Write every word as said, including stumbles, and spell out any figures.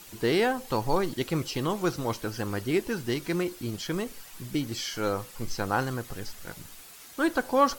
ідея того, яким чином ви зможете взаємодіяти з деякими іншими, більш функціональними пристроями. Ну і також